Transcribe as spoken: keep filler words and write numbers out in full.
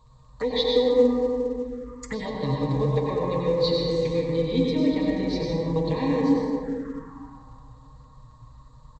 Так что да, вот такое у меня получилось сегодня видео. Я надеюсь, оно вам понравилось.